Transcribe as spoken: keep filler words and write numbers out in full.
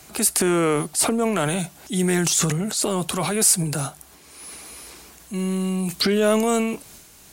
팟캐스트 설명란에 이메일 주소를 써놓도록 하겠습니다. 음, 분량은